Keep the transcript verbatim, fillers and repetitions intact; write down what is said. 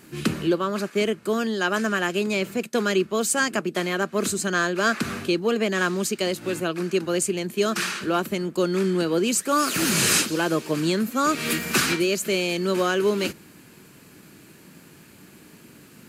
Lo vamos a hacer con la banda malagueña Efecto Mariposa, capitaneada por Susana Alba, que vuelven a la música después de algún tiempo de silencio. Lo hacen con un nuevo disco titulado Comienzo, y de este nuevo álbum